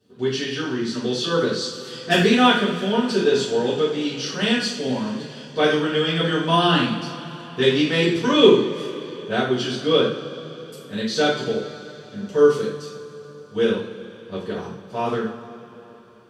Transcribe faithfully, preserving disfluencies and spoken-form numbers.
which is your reasonable service. And be not conformed to this world, but be transformed by the renewing of your mind, that ye may prove that which is good and acceptable and perfect will of God. Father,